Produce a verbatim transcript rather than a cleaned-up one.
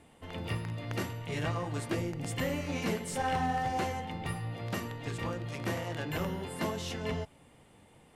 It always made me stay inside. There's one thing that I know for sure.